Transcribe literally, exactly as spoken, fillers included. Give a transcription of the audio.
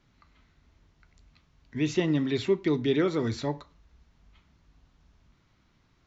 в весеннем лесу пил березовый сок